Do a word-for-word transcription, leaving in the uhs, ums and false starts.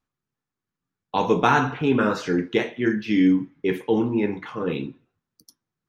Of a bad paymaster get your due, if only in kind.